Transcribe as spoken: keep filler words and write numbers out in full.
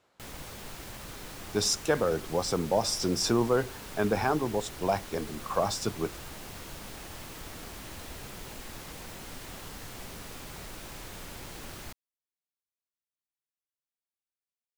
The scabbard was embossed in silver and the handle was black and encrusted with